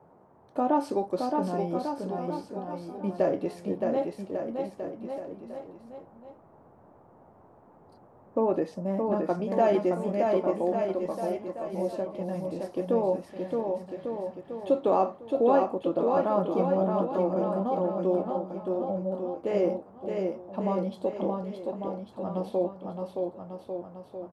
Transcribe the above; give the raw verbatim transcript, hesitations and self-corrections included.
からすごく少ないみたいですけどね。そうですね。なんか見たいですねとか思うとか申し訳ないんですけど、ちょっとあ怖いことだから疑問の方がいいかなと思って、たまに人と話そう話そう話そう話そう。